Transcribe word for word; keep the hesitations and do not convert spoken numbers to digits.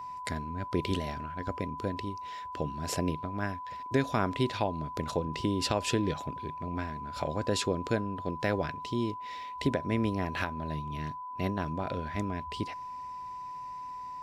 กันเมื่อปีที่แล้วนะแล้วก็เป็นเพื่อนที่ผมสนิทมากๆด้วยความที่ทอมอ่ะเป็นคนที่ชอบช่วยเหลือคนอื่นมากๆนะเขาก็จะชวนเพื่อนคนไต้หวันที่ที่แบบไม่มีงานทำอะไรอย่างเงี้ยแนะนำว่าเออให้มาที่